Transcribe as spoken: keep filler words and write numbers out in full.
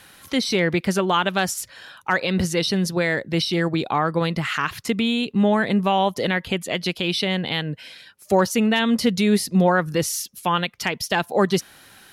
this year, because a lot of us are in positions where this year we are going to have to be more involved in our kids' education and forcing them to do more of this phonic type stuff, or just